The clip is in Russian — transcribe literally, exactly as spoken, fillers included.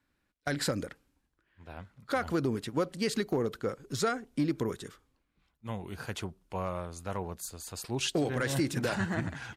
Александр, да, как да. вы думаете, вот если коротко, за или против? Ну, и хочу поздороваться со слушателями. О, простите, да.